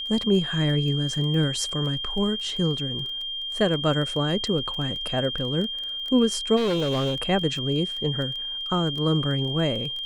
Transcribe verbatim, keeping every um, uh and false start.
"Let me hire you as a nurse for my poor children," said a butterfly to a quiet caterpillar who was strolling along a cabbage leaf in her odd lumbering way.